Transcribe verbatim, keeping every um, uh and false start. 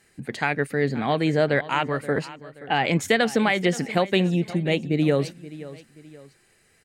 photographers and all these other ographers, uh, instead of somebody just helping you to make videos